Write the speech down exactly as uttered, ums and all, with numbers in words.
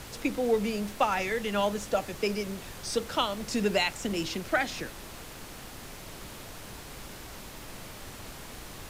People were being fired and all this stuff if they didn't succumb to the vaccination pressure.